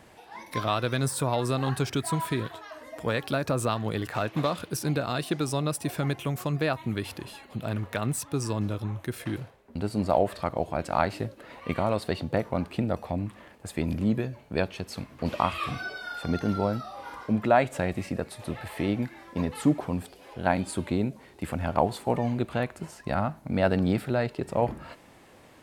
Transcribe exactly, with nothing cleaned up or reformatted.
Gerade wenn es zu Hause an Unterstützung fehlt. Projektleiter Samuel Kaltenbach ist in der Arche besonders die Vermittlung von Werten wichtig und einem ganz besonderen Gefühl. Und das ist unser Auftrag auch als Arche, egal aus welchem Background Kinder kommen, dass wir ihnen Liebe, Wertschätzung und Achtung vermitteln wollen, um gleichzeitig sie dazu zu befähigen, in eine Zukunft reinzugehen, die von Herausforderungen geprägt ist, ja, mehr denn je vielleicht jetzt auch.